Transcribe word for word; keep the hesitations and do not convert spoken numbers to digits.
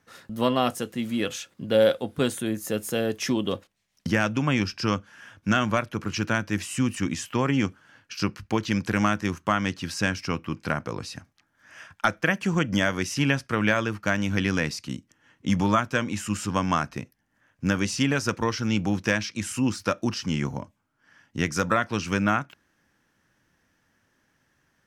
дванадцятий вірш, де описується це чудо. Я думаю, що нам варто прочитати всю цю історію, щоб потім тримати в пам'яті все, що тут трапилося. А третього дня весілля справляли в Кані Галілейській, і була там Ісусова мати. На весілля запрошений був теж Ісус та учні Його. Як забракло ж вина,